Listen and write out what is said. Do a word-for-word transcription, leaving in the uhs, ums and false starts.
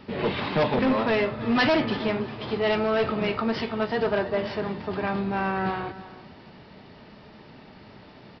Dunque, magari ti, chiam ti chiederemo noi come, come secondo te dovrebbe essere un programma